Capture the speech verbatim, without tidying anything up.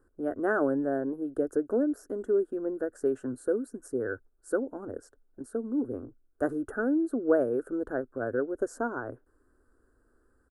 Yet now and then he gets a glimpse into a human vexation so sincere, so honest, and so moving, that he turns away from the typewriter with a sigh.